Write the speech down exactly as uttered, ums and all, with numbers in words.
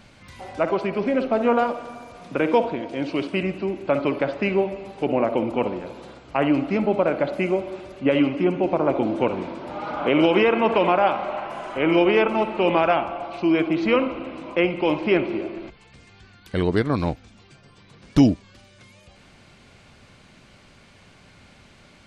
La Constitución española recoge en su espíritu tanto el castigo como la concordia. Hay un tiempo para el castigo y hay un tiempo para la concordia. El gobierno tomará, el gobierno tomará su decisión en conciencia. El gobierno no. Tú.